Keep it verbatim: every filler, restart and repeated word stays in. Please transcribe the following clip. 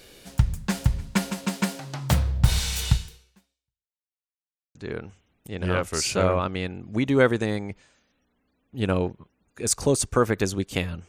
Dude, you know, yeah, for so, sure. I mean, we do everything, you know, as close to perfect as we can.